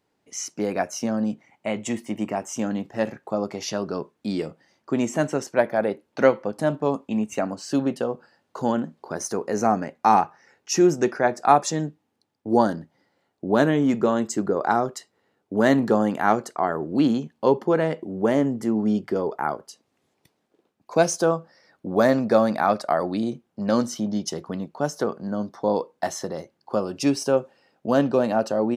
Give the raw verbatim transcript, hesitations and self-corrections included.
spiegazioni e giustificazioni per quello che scelgo io. Quindi senza sprecare troppo tempo, iniziamo subito con questo esame. A. Choose the correct option. one. When are you going to go out? When going out are we? Oppure when do we go out? Questo when going out are we non si dice, quindi questo non può essere quello giusto. When going out are we